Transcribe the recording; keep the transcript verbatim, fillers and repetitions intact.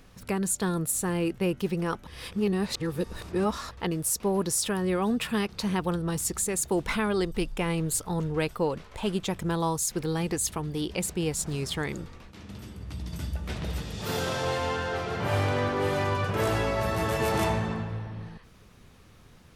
Afghanistan say they're giving up, you know, and in sport, Australia on track to have one of the most successful Paralympic Games on record. Peggy Giacomellos with the latest from the S B S Newsroom.